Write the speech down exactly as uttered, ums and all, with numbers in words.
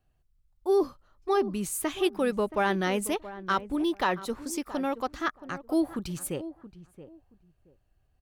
উহ, মই বিশ্বাসেই কৰিব পৰা নাই যে আপুনি কাৰ্যসূচীখনৰ কথা আকৌ সুধিছে!